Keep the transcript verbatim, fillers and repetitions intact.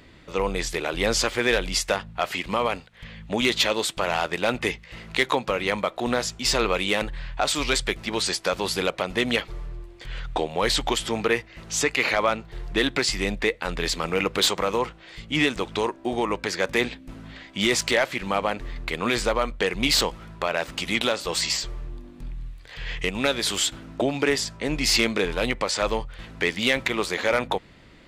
Ladrones de la Alianza Federalista afirmaban, muy echados para adelante, que comprarían vacunas y salvarían a sus respectivos estados de la pandemia. Como es su costumbre, se quejaban del presidente Andrés Manuel López Obrador y del doctor Hugo López-Gatell, y es que afirmaban que no les daban permiso para adquirir las dosis. En una de sus cumbres en diciembre del año pasado, pedían que los dejaran comprar